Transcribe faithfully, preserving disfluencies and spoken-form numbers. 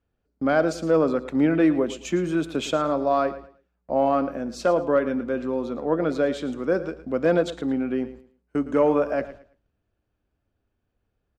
Madisonville is a community which chooses to shine a light on and celebrate individuals and organizations within, within its community who go the extra